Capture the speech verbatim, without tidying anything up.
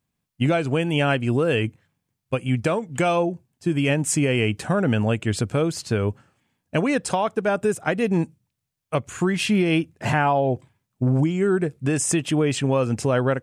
You guys win the Ivy League, but you don't go to the N C double A tournament like you're supposed to. And we had talked about this. I didn't appreciate how weird this situation was until I read a